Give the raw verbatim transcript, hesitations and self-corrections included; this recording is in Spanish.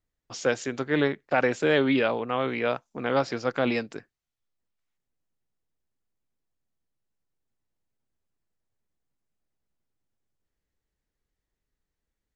O sea, siento que le carece de vida una bebida, una gaseosa caliente.